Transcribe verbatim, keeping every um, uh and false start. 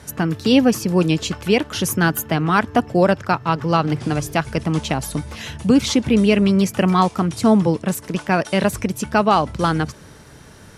Станкеева. Сегодня четверг, шестнадцатое марта. Коротко о главных новостях к этому часу. Бывший премьер-министр Малком Тёрнбулл раскритиковал план